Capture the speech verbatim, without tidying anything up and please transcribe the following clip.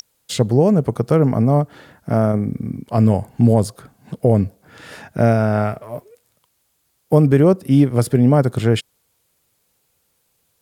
шаблоны, по которым оно, оно, мозг, он, он берет и воспринимает окружающее.